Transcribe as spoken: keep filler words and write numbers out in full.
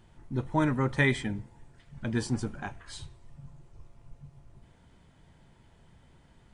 the point of rotation a distance of x.